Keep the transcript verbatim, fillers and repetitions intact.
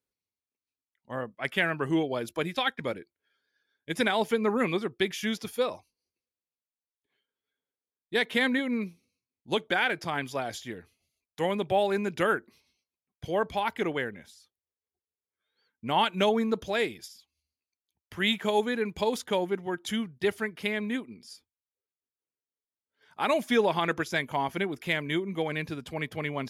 Or I can't remember who it was, but he talked about it. It's an elephant in the room. Those are big shoes to fill. Yeah, Cam Newton looked bad at times last year. Throwing the ball in the dirt. Poor pocket awareness. Not knowing the plays. Pre-COVID and post-COVID were two different Cam Newtons. I don't feel one hundred percent confident with Cam Newton going into the twenty twenty-one